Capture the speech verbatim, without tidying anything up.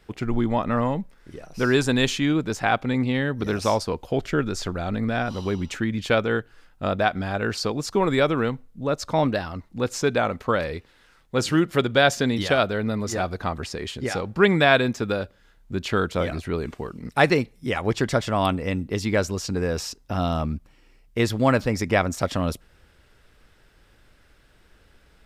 culture do we want in our home? Yes. There is an issue that's happening here, but yes. there's also a culture that's surrounding that, the way we treat each other, uh, that matters. So let's go into the other room. Let's calm down. Let's sit down and pray. Let's root for the best in each yeah. other, and then let's yeah. have the conversation. Yeah. So bring that into the the church, I think, yeah. is really important. I think, yeah, what you're touching on, and as you guys listen to this, um, is one of the things that Gavin's touching on is